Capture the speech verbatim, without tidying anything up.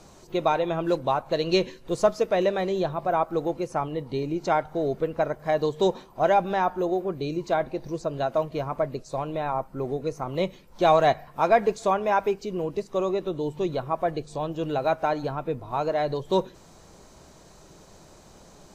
के बारे में हम लोग बात करेंगे। तो सबसे पहले मैंने यहाँ पर आप लोगों के सामने डेली चार्ट को ओपन कर रखा है दोस्तों, और अब मैं आप लोगों को डेली चार्ट के थ्रू समझाता हूँ कि यहाँ पर डिक्सॉन में आप लोगों के सामने क्या हो रहा है। अगर डिक्सॉन में आप एक चीज नोटिस करोगे तो दोस्तों यहाँ पर डिक्सॉन जो लगातार यहाँ पे भाग रहा है दोस्तों,